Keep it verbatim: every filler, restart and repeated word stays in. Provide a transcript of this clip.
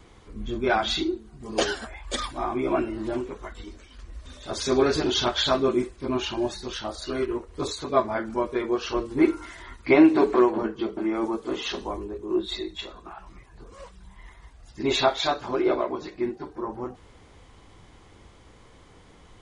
যুগে আসি গুরু উপায়, বা আমি আমার নিজজনকে পাঠিয়ে দিই। শাস্ত্রে বলেছেন সাক্ষাৎ রিত্যন সমস্ত শাস্ত্রই রক্তস্থতা ভাগবত এব সদ্ভি কিন্তু প্রভর্য প্রিয়গতস্য বন্দে গুরু শ্রী চরণারবিন্দ। তিনি সাক্ষাৎ হরি, আবার বলছে কিন্তু প্রভর্য